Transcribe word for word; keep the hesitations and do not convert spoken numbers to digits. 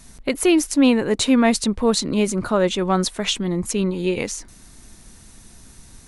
It seems to me that the two most important years in college are one's freshman and senior years.